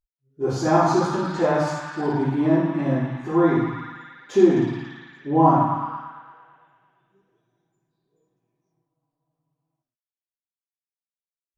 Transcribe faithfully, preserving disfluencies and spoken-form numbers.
The sound system test will begin in three, two, one.